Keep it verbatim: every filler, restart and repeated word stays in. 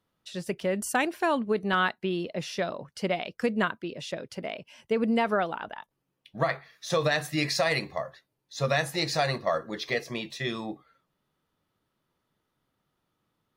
as a kid, Seinfeld would not be a show today, could not be a show today. They would never allow that. Right. So that's the exciting part. So that's the exciting part, which gets me to